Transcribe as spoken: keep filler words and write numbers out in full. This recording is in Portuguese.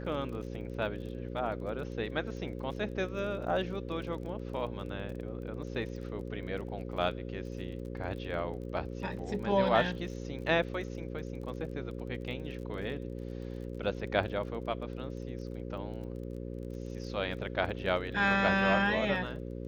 clicando, assim, sabe? De tipo, ah, agora eu sei. Mas assim, com certeza ajudou de alguma forma, né? Eu, eu não sei se foi o primeiro conclave que esse cardeal participou, participou mas eu né? acho que sim. É, foi sim, foi sim, com certeza. Porque quem indicou ele pra ser cardeal foi o Papa Francisco. Então, se só entra cardeal e ele ah, é o cardeal agora, é. né?